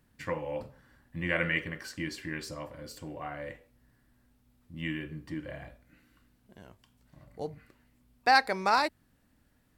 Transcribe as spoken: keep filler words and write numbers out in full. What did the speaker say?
control, and you got to make an excuse for yourself as to why you didn't do that. Yeah. Well, back in my